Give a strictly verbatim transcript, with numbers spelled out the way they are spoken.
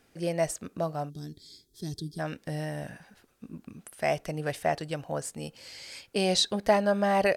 Én ezt magamban fel tudjam ö, fejteni, vagy fel tudjam hozni. És utána már